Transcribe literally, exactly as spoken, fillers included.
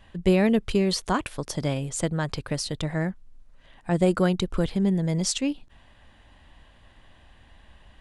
"The Baron appears thoughtful today," said Monte Cristo to her. "Are they going to put him in the ministry?"